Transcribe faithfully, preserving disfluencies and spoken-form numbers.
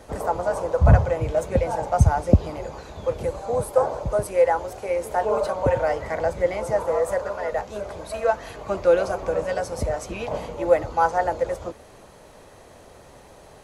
que estamos haciendo para prevenir las violencias basadas en género, porque justo consideramos que esta lucha por erradicar las violencias debe ser de manera inclusiva con todos los actores de la sociedad civil y bueno, más adelante les contaré.